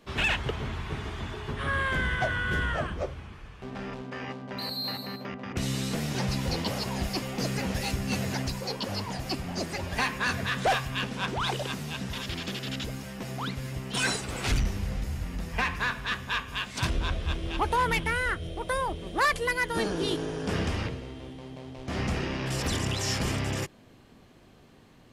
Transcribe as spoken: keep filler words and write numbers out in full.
उठो बेटा, उठो, वाट लगा दो इनकी।